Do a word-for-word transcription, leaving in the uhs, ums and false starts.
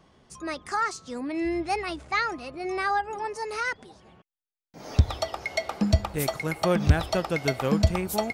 my costume, and then I found it, and now everyone's unhappy. Did Clifford mess up the dessert table?